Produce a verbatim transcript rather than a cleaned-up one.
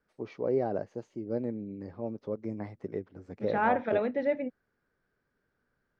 وشوية على أساس يبان إن هو متوجه ناحية القبلة، مش ذكاء بقى عارفه، لو وكده. انت شايف ان